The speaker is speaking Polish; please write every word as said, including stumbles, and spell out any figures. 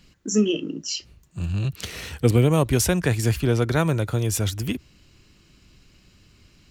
zmienić. Mhm. Rozmawiamy o piosenkach i za chwilę zagramy na koniec aż dwie